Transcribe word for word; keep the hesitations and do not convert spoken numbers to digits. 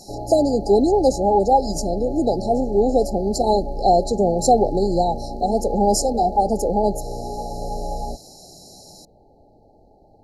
在那个革命的时候，我知道以前就日本它是如何从像呃这种像我们一样，然后走上了现代化，它走上了。